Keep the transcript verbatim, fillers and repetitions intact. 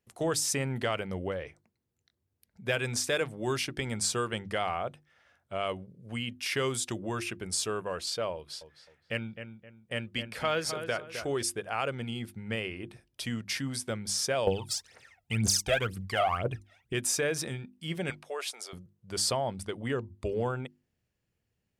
Of course, sin got in the way. That instead of worshiping and serving God, uh, we chose to worship and serve ourselves. And, and, and because of that choice that Adam and Eve made to choose themselves instead of God, it says in even in portions of the Psalms that we are born